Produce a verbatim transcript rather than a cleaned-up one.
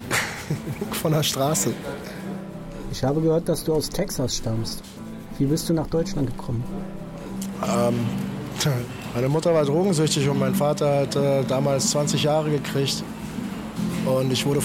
Von der Straße. Ich habe gehört, dass du aus Texas stammst. Wie bist du nach Deutschland gekommen? Ähm, meine Mutter war drogensüchtig und mein Vater hat äh, damals zwanzig Jahre gekriegt. Und ich wurde